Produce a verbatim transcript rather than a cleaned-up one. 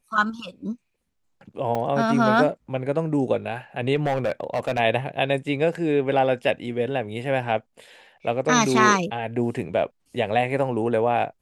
ความเห็นอ๋อเอาจอือฮะริงมันก็มันก็ต้องดูก่อนนะอันนี้มองแต่ออกกันไนนะอันนั้นจริงก็คือเวลาเราจัดอีเวนต์อะไรแบบนี้ใช่ไหมครับเราก็ต้องดูอ่าใช่อ่าดูถึงแบบอย่างแรกที่ต้องรู้เลยว่า